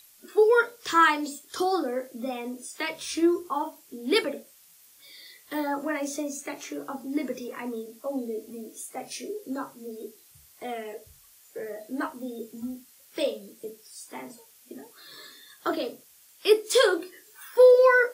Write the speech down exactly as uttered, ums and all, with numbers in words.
four times taller than Statue of Liberty. Uh, when I say Statue of Liberty, I mean only the statue, not the uh, uh, not the thing it stands for, you know. Okay, it took four